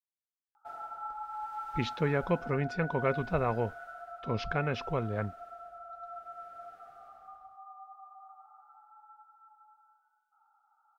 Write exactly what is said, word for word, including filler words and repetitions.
Pistoiako probintzian kokatuta dago, Toskana eskualdean.